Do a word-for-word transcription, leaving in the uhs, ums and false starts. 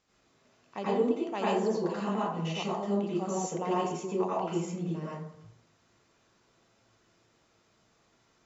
I don't think prices will come up in the short term because supply is still outpacing demand.